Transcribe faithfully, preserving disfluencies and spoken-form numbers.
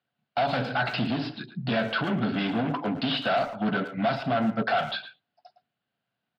Auch als Aktivist der Turnbewegung und Dichter wurde Maßmann bekannt.